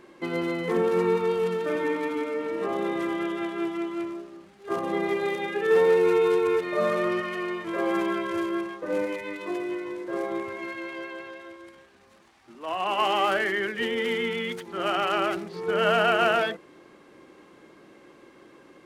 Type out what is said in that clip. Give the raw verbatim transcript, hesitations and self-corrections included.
Liegt en steg